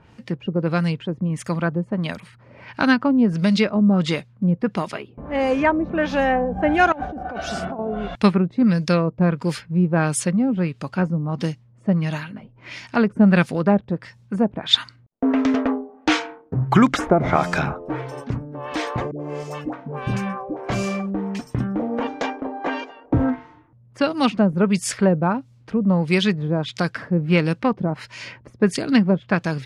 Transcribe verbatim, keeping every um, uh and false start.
przygotowanej przez Miejską Radę Seniorów. A na koniec będzie o modzie nietypowej. Ja myślę, że seniorom wszystko przystoi. Powrócimy do targów Viva Seniorzy i pokazu mody senioralnej. Aleksandra Włodarczyk, zapraszam. Klub Starszaka. Co można zrobić z chleba? Trudno uwierzyć, że aż tak wiele potraw. W specjalnych warsztatach